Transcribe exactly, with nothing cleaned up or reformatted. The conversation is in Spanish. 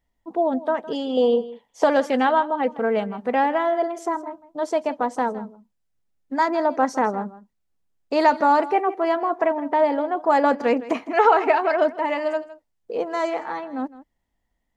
punto y solucionábamos el problema. Pero ahora del examen, no sé qué pasaba. Nadie lo pasaba. Y lo peor que nos podíamos preguntar del uno con el otro, ¿viste? Nos podíamos preguntar el uno y nadie, ay no.